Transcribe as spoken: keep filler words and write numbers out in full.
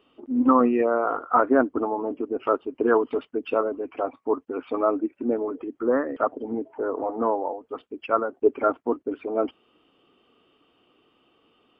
Noi avem până în momentul de față trei autospeciale de transport personal victime multiple. S-a primit o nouă autospecială de transport personal